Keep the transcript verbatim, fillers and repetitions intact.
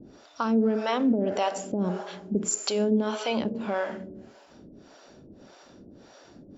I remember that some, but still nothing occurred.